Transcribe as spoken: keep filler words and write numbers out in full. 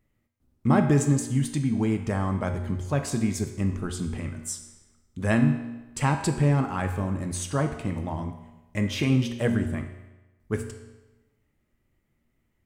My business used to be weighed down by the complexities of in-person payments. Then, Tap to Pay on iPhone and Stripe came along and changed everything. With